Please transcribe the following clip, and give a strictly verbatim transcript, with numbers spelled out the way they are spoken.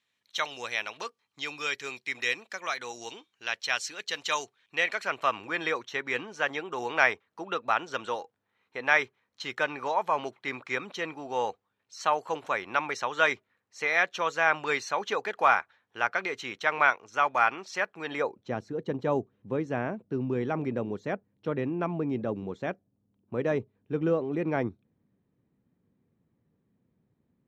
Trong mùa hè nóng bức, nhiều người thường tìm đến các loại đồ uống là trà sữa trân châu, nên các sản phẩm nguyên liệu chế biến ra những đồ uống này cũng được bán rầm rộ. Hiện nay, chỉ cần gõ vào mục tìm kiếm trên Google, sau không phẩy năm mươi sáu giây sẽ cho ra mười sáu triệu kết quả là các địa chỉ trang mạng giao bán set nguyên liệu trà sữa trân châu với giá từ mười lăm nghìn đồng một set cho đến năm mươi nghìn đồng một set. Mới đây, lực lượng liên ngành